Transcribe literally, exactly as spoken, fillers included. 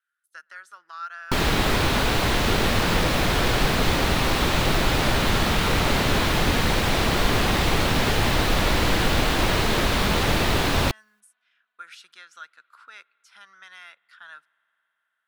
that there's a lot of where she gives like a quick ten minute kind of